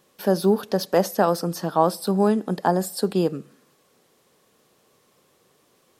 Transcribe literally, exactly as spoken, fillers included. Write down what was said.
versucht, das Beste aus uns herauszuholen und alles zu geben.